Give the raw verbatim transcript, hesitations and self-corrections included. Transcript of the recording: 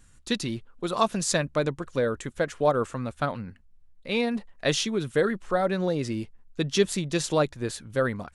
Titi was often sent by the bricklayer to fetch water from the fountain, and, as she was very proud and lazy, the gypsy disliked this very much.